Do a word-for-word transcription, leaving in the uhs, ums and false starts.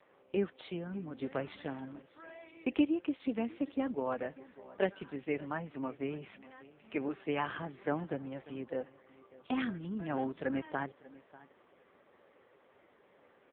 Eu te amo de paixão. E queria que estivesse aqui agora, para te dizer mais uma vez que você é a razão da minha vida. É a minha outra metade.